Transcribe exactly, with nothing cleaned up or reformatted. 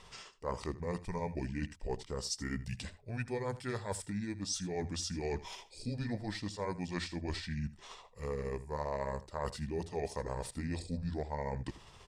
در خدمتتونم با یک پادکست دیگه. امیدوارم که هفته بسیار بسیار خوبی رو پشت سر گذاشته باشید و تعطیلات آخر هفته خوبی رو هم